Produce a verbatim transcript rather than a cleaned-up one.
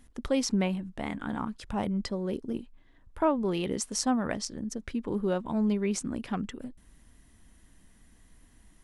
The place may have been unoccupied until lately. Probably it is the summer residence of people who have only recently come to it.